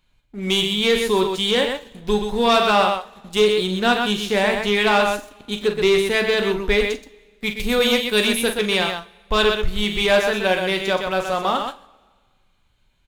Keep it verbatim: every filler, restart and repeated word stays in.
मिगी एह् सोचियै दुख होआ दा जे इन्ना किश ऐ जेह्ड़ा अस इक देसै दे रूपै च किट्ठे होइयै करी सकने आं, पर फ्ही बी अस लड़ने च अपना समां